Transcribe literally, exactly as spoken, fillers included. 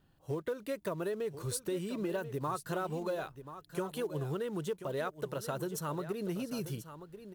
Hotel के कमरे में घुसते ही मेरा दिमाग खराब हो गया क्योंकि उन्होंने मुझे पर्याप्त प्रसाधन सामग्री नहीं दी थी।